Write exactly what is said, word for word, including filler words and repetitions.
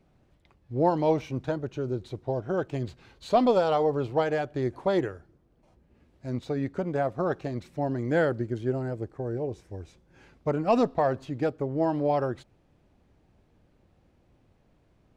warm ocean temperature that support hurricanes. Some of that, however, is right at the equator. And so you couldn't have hurricanes forming there because you don't have the Coriolis force. But in other parts, you get the warm water.